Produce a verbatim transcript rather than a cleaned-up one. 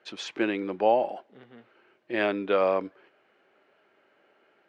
of spinning the ball. Mm-hmm. And um,